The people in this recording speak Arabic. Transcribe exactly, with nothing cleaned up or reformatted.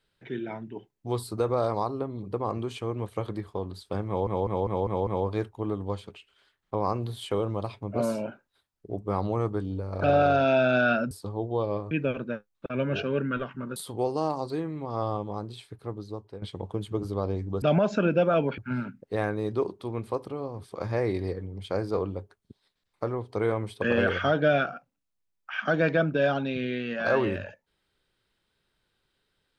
الاكل اللي عندهم. بص ده بقى يا معلم، ده ما عندوش شاورما فراخ دي خالص، فاهم؟ هو هو هو هو هو, هو غير كل البشر. هو عنده شاورما لحمة بس، اه. ومعمولة بال ده بس هو بيدر ده طالما شاورما لحمه بس. بس والله العظيم ما, ما عنديش فكرة بالظبط يعني، عشان ما كنتش بكذب عليك. بس ده مصر ده بقى ابو حمام. يعني دقته من فترة، ف- هايل يعني، مش عايز أقول لك، حلو بطريقة مش آه، طبيعية يعني. حاجه حاجه جامده يعني. أوي. آه،